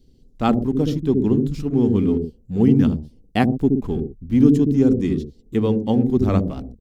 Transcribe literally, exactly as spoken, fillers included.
তার প্রকাশিত গ্রন্থসমূহ হল মইনা, একপক্ষ, বিরচতীয়ার দেশ এবং অঙ্ক ধারাপাত।